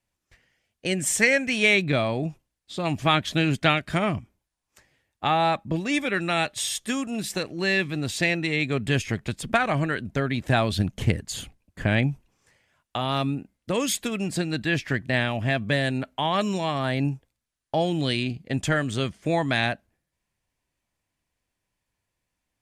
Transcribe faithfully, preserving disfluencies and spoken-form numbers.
In San Diego, it's on fox news dot com. Uh, believe it or not, students that live in the San Diego district, it's about one hundred thirty thousand kids, okay? Um, those students in the district now have been online only in terms of format